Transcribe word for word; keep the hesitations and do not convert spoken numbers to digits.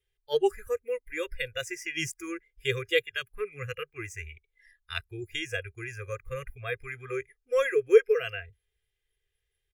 অৱশেষত মোৰ প্ৰিয় ফেণ্টাছী ছিৰিজটোৰ শেহতীয়া কিতাপখন মোৰ হাতত পৰিছেহি। আকৌ সেই যাদুকৰী জগতখনত সোমাই পৰিবলৈ মই ৰ'বই পৰা নাই।